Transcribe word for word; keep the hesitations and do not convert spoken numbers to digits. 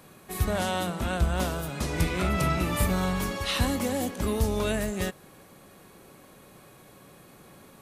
حاجات جوايا